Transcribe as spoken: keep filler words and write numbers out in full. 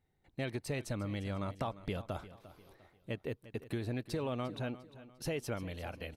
neljäkymmentäseitsemän miljoonaa tappiota. Että et, et kyllä se nyt silloin on sen seitsemän miljardin